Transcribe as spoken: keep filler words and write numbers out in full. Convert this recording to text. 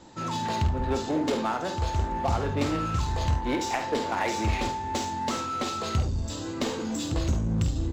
Unsere Bunkermache vor allen Dingen die ersten drei Wischen.